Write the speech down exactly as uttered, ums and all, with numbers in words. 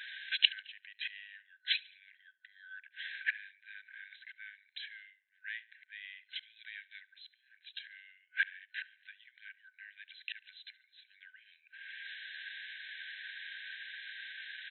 ChatGPT or Claude or Bard, and then ask them to rate the quality of that response to a prompt that you might ordinarily just give to students on their own.